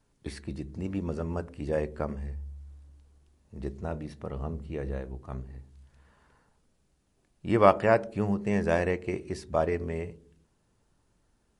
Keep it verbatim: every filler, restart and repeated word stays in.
इसकी जितनी भी मजम्मत की जाए कम है, जितना भी इस पर गम किया जाए वो कम है। ये वाक़यात क्यों होते हैं? ज़ाहिर है कि इस बारे में